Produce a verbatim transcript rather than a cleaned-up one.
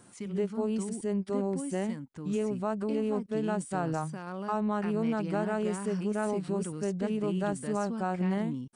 Depois sentou-se, e eu vagueio pela sala. A Mariona Garay segura o hospedeiro da sua carne,